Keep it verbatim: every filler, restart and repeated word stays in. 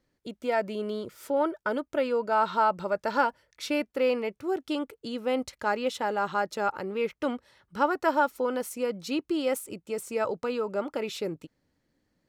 इत्यादीनि ऴोन् अनुप्रयोगाः भवतः क्षेत्रे नेट्वर्किङ्ग् इवेण्ट् कार्यशालाः च अन्वेष्टुं भवतः ऴोनस्य जि पि एस् इत्यस्य उपयोगं करिष्यन्ति।